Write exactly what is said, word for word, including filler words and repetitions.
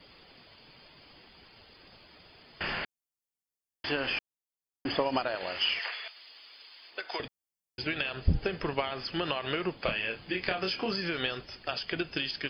São amarelas. A cor do I N E M tem por base uma norma europeia dedicada exclusivamente às características